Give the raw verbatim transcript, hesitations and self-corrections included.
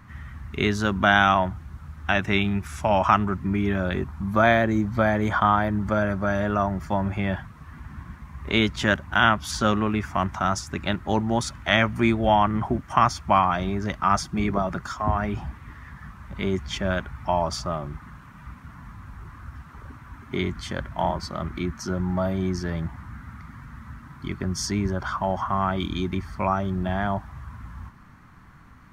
is about, I think, four hundred meters. It's very very high and very very long from here. It's just absolutely fantastic, and almost everyone who passed by, they ask me about the Khai. It's just awesome. It's just awesome. It's amazing. You can see that how high it is flying now.